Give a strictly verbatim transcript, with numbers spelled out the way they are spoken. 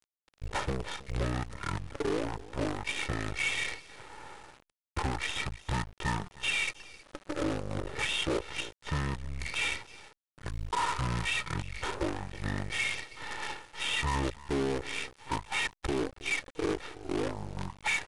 Hoffman in our process, precipitates our substance increase in prices, sales exports of our rich